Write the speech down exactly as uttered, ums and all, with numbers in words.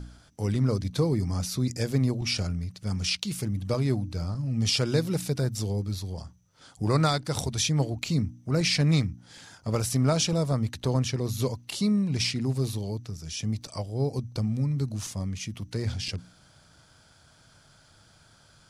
עולים לאודיטוריום העשוי אבן ירושלמית, והמשקיף אל מדבר יהודה, הוא משלב לפתע את זרועו בזרועה. הוא לא נהג כך חודשים ארוכים, אולי שנים, אבל הסמלה שלה והמקטורן שלו זועקים לשילוב הזרועות הזה, שמתארו עוד תמון בגופה משיטוטי השב...